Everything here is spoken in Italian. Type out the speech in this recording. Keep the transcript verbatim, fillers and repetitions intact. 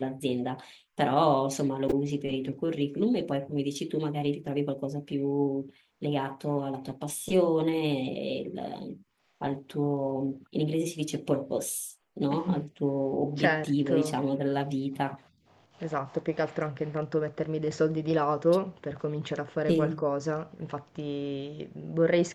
l'azienda, però insomma lo usi per il tuo curriculum e poi come dici tu magari ti trovi qualcosa più legato alla tua passione, il- al tuo, in inglese si dice purpose, no? Al tuo obiettivo, Certo. diciamo, della vita. Esatto, più che altro anche intanto mettermi dei soldi di lato per cominciare a fare Sì, qualcosa. Infatti vorrei